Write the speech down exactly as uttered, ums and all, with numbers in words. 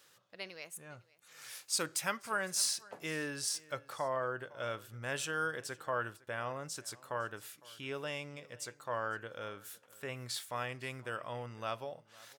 But anyways. Yeah. anyways. So temperance, so temperance is a card of measure. It's a card of balance. It's a card of healing. It's a card of things finding their own level.